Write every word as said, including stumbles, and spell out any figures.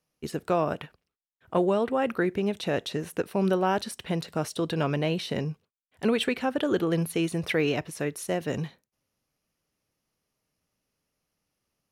of God, a worldwide grouping of churches that form the largest Pentecostal denomination, and which we covered a little in Season three, Episode seven.